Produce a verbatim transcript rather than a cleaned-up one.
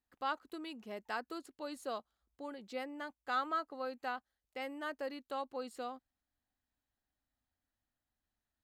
पाक तुमी घेतातूच पयसो पूण जेन्ना कामाक वयता तेन्ना तरी तो पयसो